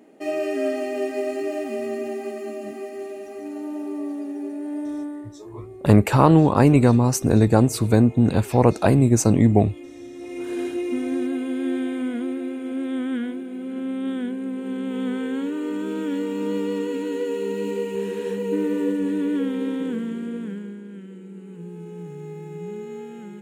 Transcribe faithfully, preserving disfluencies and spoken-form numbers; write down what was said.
Ein Kanu einigermaßen elegant zu wenden, erfordert einiges an Übung.